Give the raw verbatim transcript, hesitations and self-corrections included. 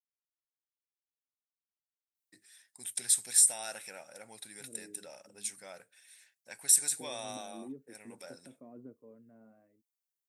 con tutte le superstar, che era, era molto divertente Eh, da, da sì. giocare. Eh, queste cose Erano belle. qua Io feci erano la stessa belle. cosa con eh,